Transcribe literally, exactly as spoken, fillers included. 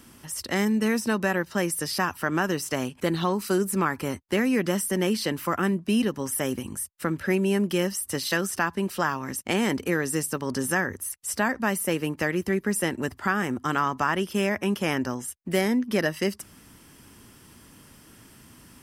And there's no better place to shop for Mother's Day than Whole Foods Market. They're your destination for unbeatable savings, from premium gifts to show-stopping flowers and irresistible desserts. Start by saving thirty-three percent with Prime on all body care and candles. Then get a fifty